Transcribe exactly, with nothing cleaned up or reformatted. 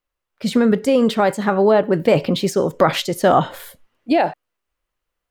Because you remember Dean tried to have a word with Vic and she sort of brushed it off. Yeah.